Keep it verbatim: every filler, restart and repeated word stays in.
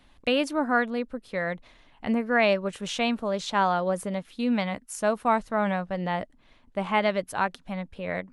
Spades were hurriedly procured, and the grave, which was shamefully shallow, was in a few minutes so far thrown open that the head of its occupant appeared.